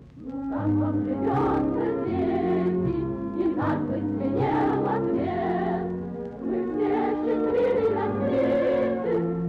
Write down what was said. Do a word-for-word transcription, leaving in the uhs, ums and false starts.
Как вам живется, дети, и как бы звенел ответ, мы все счастливы на свете.